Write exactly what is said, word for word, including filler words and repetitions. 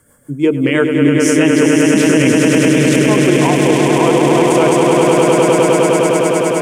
The American Essential